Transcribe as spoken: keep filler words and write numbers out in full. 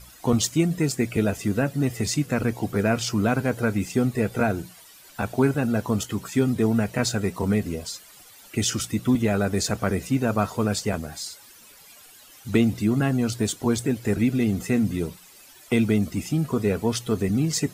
Conscientes de que la ciudad necesita recuperar su larga tradición teatral, acuerdan la construcción de una casa de comedias, que sustituya a la desaparecida Bajo las Llamas. veintiún años después del terrible incendio, el veinticinco de agosto de mil setecientos